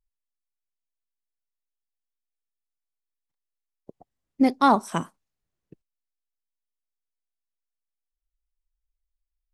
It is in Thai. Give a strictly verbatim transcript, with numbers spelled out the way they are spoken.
นึกออกค่ะ